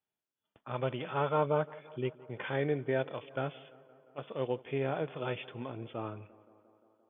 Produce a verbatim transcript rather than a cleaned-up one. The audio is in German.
Aber die Arawak legten keinen Wert auf das, was Europäer als Reichtum ansahen.